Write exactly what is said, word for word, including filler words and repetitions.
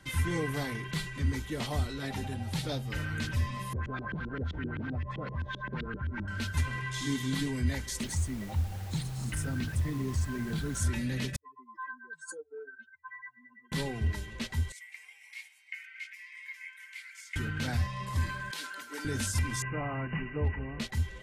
Feel right and make your heart lighter than a feather. Leaving you in ecstasy and simultaneously erasing negativity from your soul. Your back. When this massage is over,